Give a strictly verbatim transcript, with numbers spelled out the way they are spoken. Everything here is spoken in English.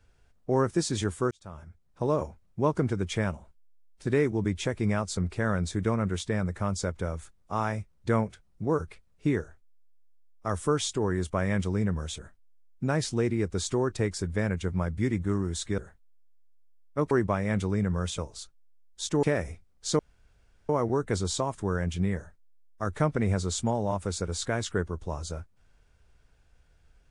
Or if this is your first time, hello, welcome to the channel. Today we'll be checking out some Karens who don't understand the concept of, I don't work here. Our first story is by Angelina Mercer. Nice lady at the store takes advantage of my beauty guru skill. Okay, by Angelina Mercer's store. Okay, so I work as a software engineer. Our company has a small office at a skyscraper plaza.